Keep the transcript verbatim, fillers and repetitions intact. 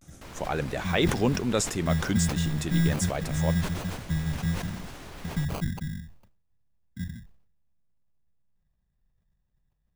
vor allem der Hype rund um das Thema künstliche Intelligenz weiter fort.